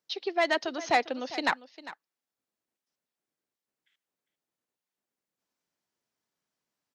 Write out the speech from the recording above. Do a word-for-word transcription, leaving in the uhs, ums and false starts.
Acho que vai dar tudo vai certo, dar tudo no, certo final. no final.